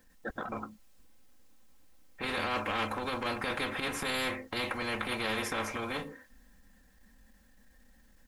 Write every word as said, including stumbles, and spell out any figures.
फिर आप आंखों को बंद करके फिर से एक मिनट की गहरी सांस लोगे।